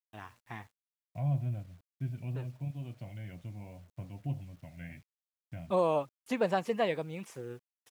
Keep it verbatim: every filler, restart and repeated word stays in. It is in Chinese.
对啊，哎，哦，真的，就是我的工作的种类有做过很多不同的种类，这样。呃，基本上现在有个名词